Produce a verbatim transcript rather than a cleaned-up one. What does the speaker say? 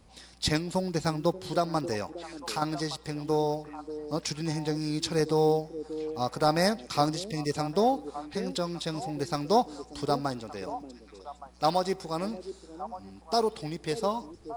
쟁송 대상도 부담만 돼요. 강제 집행도 어, 주둔 행정이 철회도 어, 그 다음에 강제 집행 대상도 행정 쟁송 대상도 부담만 인정돼요. 나머지 부과는 음, 따로 독립해서